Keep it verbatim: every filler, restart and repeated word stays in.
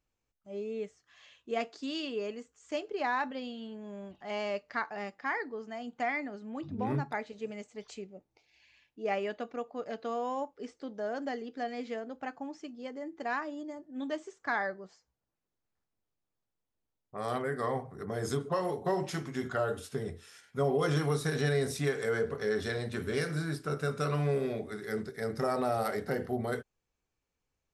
Isso. E aqui eles sempre abrem é, ca é, cargos, né, internos muito bom na Uhum. parte administrativa. E aí eu tô procu eu tô estudando ali, planejando para conseguir adentrar aí, né, num desses cargos. Ah, legal. Mas eu- qual, qual o tipo de cargos tem? Não, hoje você gerencia, é, é gerente de vendas e está tentando um- en- entrar na Itaipu